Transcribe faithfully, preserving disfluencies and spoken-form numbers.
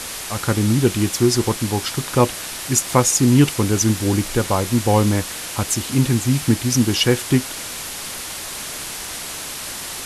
Akademie der Diözese Rottenburg-Stuttgart ist fasziniert von der Symbolik der beiden Bäume, hat sich intensiv mit diesen beschäftigt